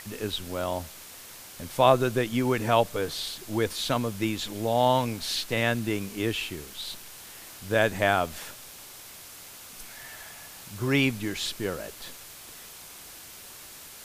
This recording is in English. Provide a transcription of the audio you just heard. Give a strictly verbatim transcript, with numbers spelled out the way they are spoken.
as well. And Father, that you would help us with some of these long-standing issues that have grieved your Spirit.